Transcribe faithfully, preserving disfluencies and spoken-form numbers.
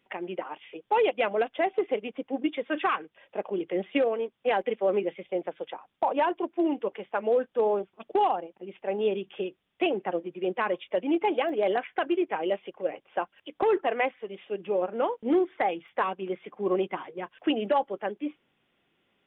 candidarsi. Poi abbiamo l'accesso ai servizi pubblici e sociali, tra cui le pensioni e altre forme di assistenza sociale. Poi altro punto che sta molto a cuore agli stranieri che tentano di diventare cittadini italiani è la stabilità e la sicurezza. E col permesso di soggiorno non sei stabile e sicuro in Italia, quindi dopo tantissimi